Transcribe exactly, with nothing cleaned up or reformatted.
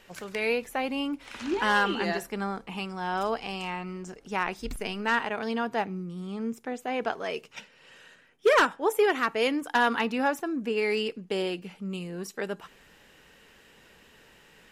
Also very exciting. Um, I'm just going to hang low. And, yeah, I keep saying that. I don't really know what that means per se, but, like, yeah, we'll see what happens. Um, I do have some very big news for the